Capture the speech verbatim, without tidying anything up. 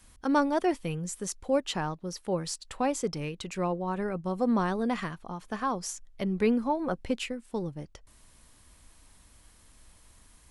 Among other things, this poor child was forced twice a day to draw water above a mile and a half off the house and bring home a pitcher full of it.